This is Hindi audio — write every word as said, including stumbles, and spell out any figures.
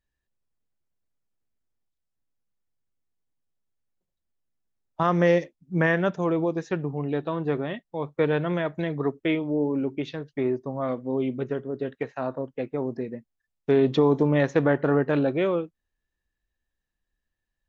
हाँ, मैं मैं ना थोड़े बहुत ऐसे ढूंढ लेता हूँ जगहें, और फिर है ना मैं अपने ग्रुप पे वो लोकेशंस भेज दूंगा, वो बजट बजट के साथ और क्या क्या वो दे दें, फिर जो तुम्हें ऐसे बेटर बेटर लगे। और